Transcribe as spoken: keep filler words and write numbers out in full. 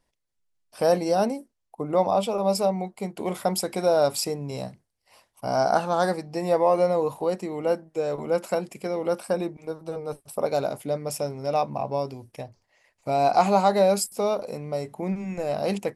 خالي يعني كلهم عشرة مثلا، ممكن تقول خمسة كده في سني يعني. فأحلى حاجة في الدنيا بقعد أنا وإخواتي ولاد ولاد خالتي كده، ولاد خالي، بنفضل نتفرج على أفلام مثلا ونلعب مع بعض وبتاع. فأحلى حاجة يا اسطى إن ما يكون عيلتك